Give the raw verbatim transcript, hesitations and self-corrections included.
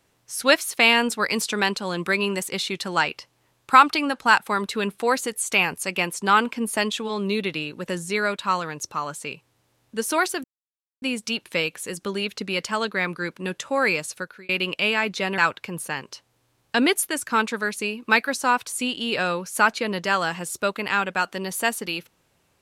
Swift's fans were instrumental in bringing this issue to light, prompting the platform to enforce its stance against non-consensual nudity with a zero-tolerance policy. The source of these deepfakes is believed to be a Telegram group notorious for creating A I-generated without consent. Amidst this controversy, Microsoft C E O Satya Nadella has spoken out about the necessity